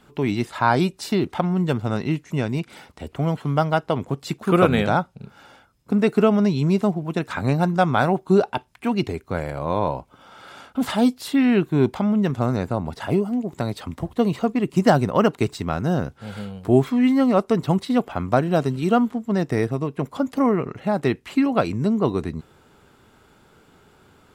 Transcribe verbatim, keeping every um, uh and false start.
또 이제 사 이칠 판문점 선언 일 주년이 대통령 순방 갔다 오면 곧 직후일 겁니다. 근데 그러면은 이미선 후보자를 강행한단 말로 그 앞쪽이 될 거예요. 그럼 사 이칠 그 판문점 선언에서 뭐 자유한국당의 전폭적인 협의를 기대하기는 어렵겠지만은 으흠. 보수 진영의 어떤 정치적 반발이라든지 이런 부분에 대해서도 좀 컨트롤해야 될 필요가 있는 거거든요.